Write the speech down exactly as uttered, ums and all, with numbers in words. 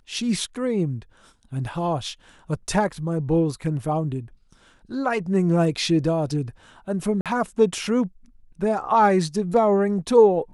She screamed, and Harsh attacked my bulls confounded. Lightning-like she darted, and from half the troop their eyes devouring tore.